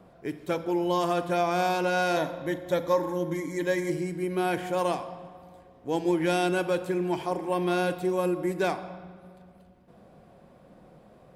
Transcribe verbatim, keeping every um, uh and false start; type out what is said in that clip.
اتقوا الله تعالى بالتقرب إليه بما شرع ومجانبة المحرمات والبدع.